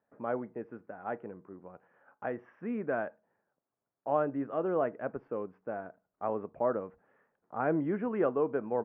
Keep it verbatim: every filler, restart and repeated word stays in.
my weaknesses that I can improve on. I see that on these other like episodes that I was a part of, I'm usually a little bit more